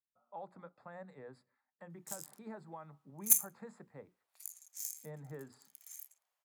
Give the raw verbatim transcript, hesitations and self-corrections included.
ultimate plan is, and because he has won, we participate in his